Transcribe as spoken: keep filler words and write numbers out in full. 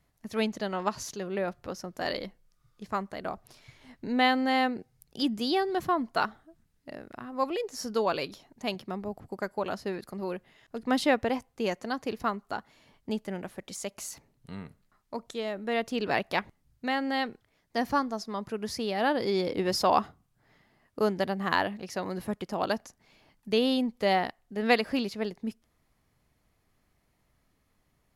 Jag tror inte det är någon vassle och löp och sånt där i, i Fanta idag. Men eh, idén med Fanta eh, var väl inte så dålig, tänker man på Coca-Colas huvudkontor. Och man köper rättigheterna till Fanta nittonhundrafyrtiosex. Mm. Och eh, börjar tillverka. Men eh, den Fanta som man producerar i U S A under den här, liksom under fyrtiotalet, det är inte, den väldigt, skiljer sig väldigt mycket.